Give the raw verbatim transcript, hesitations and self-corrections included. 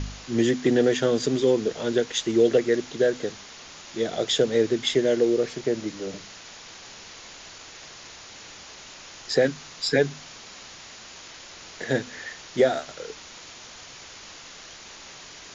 müzik dinleme şansımız olmuyor. Ancak işte yolda gelip giderken veya akşam evde bir şeylerle uğraşırken dinliyorum. Sen sen ya